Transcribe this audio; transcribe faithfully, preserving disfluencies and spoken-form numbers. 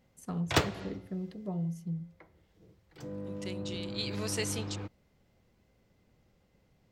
Foi, foi muito bom, assim. Entendi. E você sentiu